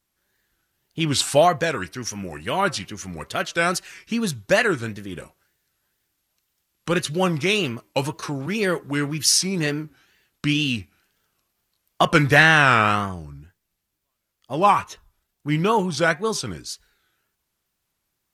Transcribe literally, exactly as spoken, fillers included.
He was far better. He threw for more yards. He threw for more touchdowns. He was better than DeVito. But it's one game of a career where we've seen him be up and down a lot. We know who Zach Wilson is.